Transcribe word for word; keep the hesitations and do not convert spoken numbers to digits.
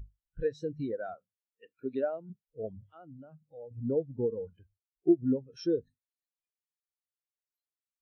presenterar ett program om Anna av Novgorod, Olof Sjöqvist.